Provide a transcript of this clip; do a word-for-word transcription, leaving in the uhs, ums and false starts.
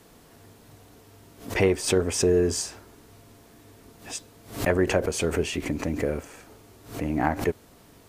paved surfaces, just every type of surface you can think of being active.